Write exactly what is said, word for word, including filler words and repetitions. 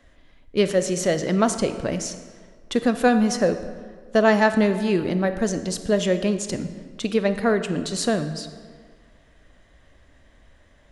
if, as he says, it must take place, to confirm his hope that I have no view in my present displeasure against him to give encouragement to Solmes.